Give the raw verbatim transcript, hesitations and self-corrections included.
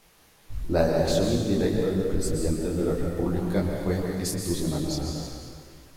La elección indirecta del Presidente de la República fue institucionalizada.